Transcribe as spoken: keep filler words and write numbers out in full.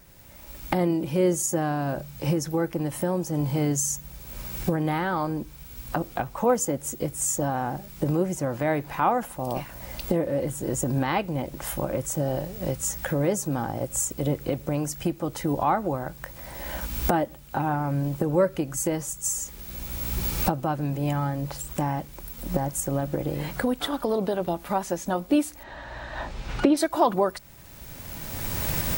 And his, uh, his work in the films and his renown, of, of course, it's, it's, uh, the movies are very powerful. Yeah. There is, is a magnet for it's a it's charisma. It's it, it brings people to our work, but um, the work exists above and beyond that that celebrity. Can we talk a little bit about process now? These these are called works.